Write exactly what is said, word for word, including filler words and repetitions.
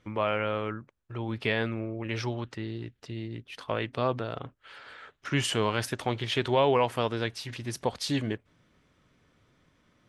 Bah, le, le week-end ou les jours où t'es, t'es, tu travailles pas, bah, plus euh, rester tranquille chez toi ou alors faire des activités sportives, mais